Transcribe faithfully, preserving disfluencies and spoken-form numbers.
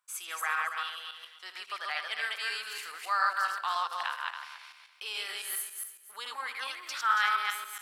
see around me, through the people that I interviewed, through work, through all of that, is when we're in times